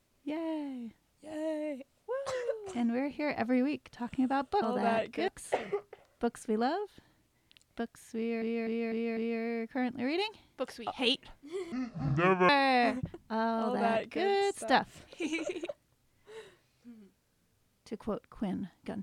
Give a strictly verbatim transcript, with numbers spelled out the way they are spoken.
Yay. Yay. Woo. And we're here every week talking about books. All that books. Books we love. Books we're, we're, we're, we're currently reading. Books we hate. Never. All, All that, that good, good stuff. stuff. To quote Quinn Gun.